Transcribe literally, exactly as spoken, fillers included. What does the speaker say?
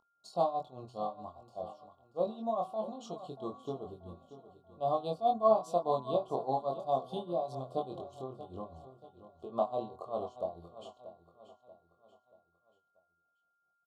ساعت اونجا معطل شد، ولی موفق نشد که دکتر رو ببینه. نهایتاً با عصبانیت و اوقات تلخی از مطب دکتر بیرون به محل کارش برگشت.